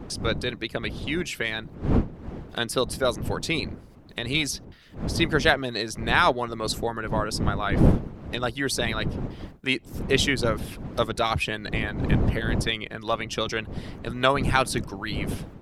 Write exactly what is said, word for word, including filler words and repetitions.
but didn't become a huge fan until two thousand fourteen. And he's, Steve Kerr Chapman is now one of the most formative artists in my life. And like you were saying, like the issues of, of adoption and, and parenting and loving children and knowing how to grieve